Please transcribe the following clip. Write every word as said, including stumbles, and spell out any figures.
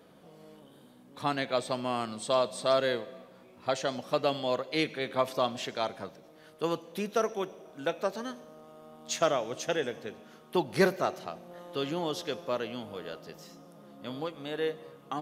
खाने का सामान, साथ सारे हशम खदम, और एक एक हफ्ता हम शिकार करते। तो वो तीतर को लगता था ना छरा, वो छरे लगते थे तो गिरता था, तो यूं उसके पर यूं हो जाते थे। मेरे